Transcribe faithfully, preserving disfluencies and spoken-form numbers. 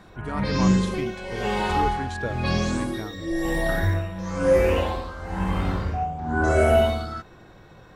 We got him on his feet for like two or three steps and sank down.